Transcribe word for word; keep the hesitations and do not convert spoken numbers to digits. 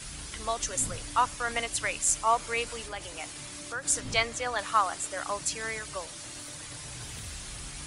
tumultuously, off for a minute's race, all bravely legging it. Burks of Denzil and Hollis, their ulterior goal.